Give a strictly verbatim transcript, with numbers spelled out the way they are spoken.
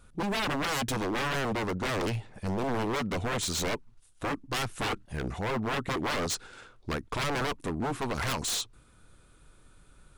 We rode away to the low end of the gully, and then we led the horses up, foot by foot, and hard work it was, like climbing up the roof of a house.